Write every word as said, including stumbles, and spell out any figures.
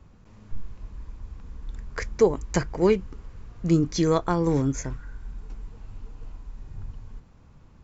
кто такой винтила алонso